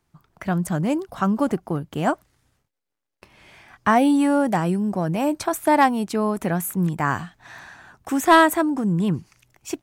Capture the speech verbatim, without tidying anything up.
그럼 저는 광고 듣고 올게요. 아이유 나윤권의 첫사랑이죠 들었습니다. 구사삼구 님, 십